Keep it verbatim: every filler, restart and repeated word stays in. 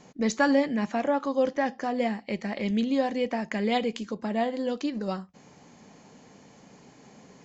Bestalde, Nafarroako Gorteak kalea eta Emilio Arrieta kalearekiko paraleloki doa.